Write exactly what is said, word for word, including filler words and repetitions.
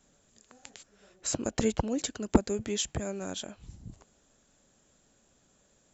смотреть мультик наподобие шпионажа